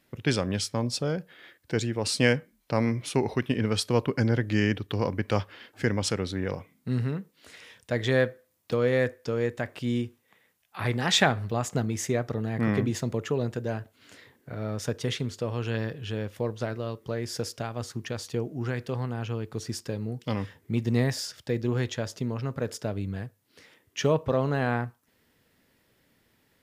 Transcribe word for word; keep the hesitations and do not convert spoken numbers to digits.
pro ty zaměstnance, kteří vlastně tam jsou ochotní investovat tu energii do toho, aby ta firma se rozvíjela. Mm-hmm. Takže to je, to je taký aj naša vlastná misia pro ne, ako mm. keby som počul, len teda uh, sa teším z toho, že, že Forbes Ideal Place sa stáva súčasťou už aj toho nášho ekosystému. Ano. My dnes v tej druhej časti možno predstavíme, čo Pronea